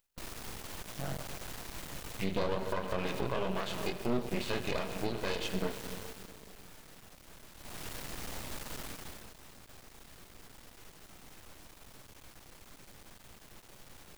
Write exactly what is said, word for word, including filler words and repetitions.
Nah, di bawah portal itu kalau masuk itu bisa diambil kayak sumber.